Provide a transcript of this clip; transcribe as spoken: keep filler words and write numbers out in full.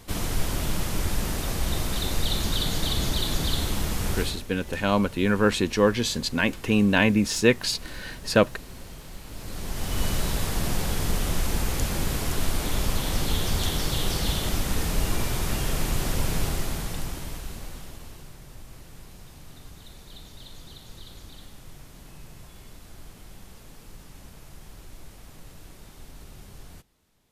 Chris has been at the helm at the University of Georgia since nineteen ninety-six. He's helped